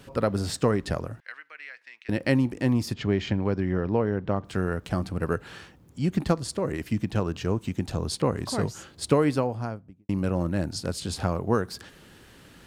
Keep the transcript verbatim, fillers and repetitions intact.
that I was a storyteller. Everybody, I think, in any any situation, whether you're a lawyer, doctor, accountant, whatever, you can tell the story. If you can tell a joke, you can tell a story. So stories all have beginning, middle, and ends. That's just how it works.